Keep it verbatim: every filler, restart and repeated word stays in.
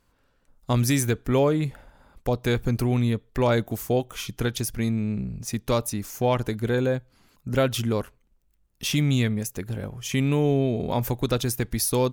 Am zis de ploi, poate pentru unii e ploaie cu foc și treceți prin situații foarte grele. Dragilor, și mie mi-este greu și nu am făcut acest episod